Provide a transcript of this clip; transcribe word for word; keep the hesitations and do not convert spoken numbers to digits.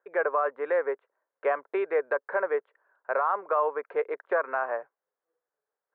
ਗੜਵਾਲ ਜ਼ਿਲ੍ਹੇ ਵਿੱਚ ਕੈਂਪਟੀ ਦੇ ਦੱਖਣ ਵਿੱਚ ਰਾਮਗਾਓ ਵਿਖੇ ਇੱਕ ਝਰਨਾ ਹੈ।